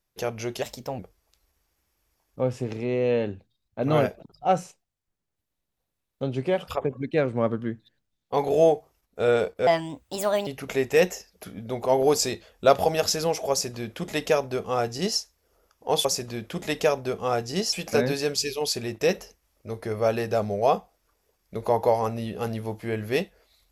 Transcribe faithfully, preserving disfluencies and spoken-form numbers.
Carte joker qui tombe. Oh, c'est réel. Ah non, Ouais. As. Non, Joker? Peut-être Joker, je me rappelle plus. En gros, euh, euh, Euh, ils ont réuni toutes les têtes. Tout- Donc en gros, c'est la première saison, je crois, c'est de toutes les cartes de un à dix. Ensuite, c'est de toutes les cartes de un à dix. Ensuite, la Ouais. deuxième saison, c'est les têtes. Donc euh, valet, dame, roi. Donc encore un, ni- un niveau plus élevé.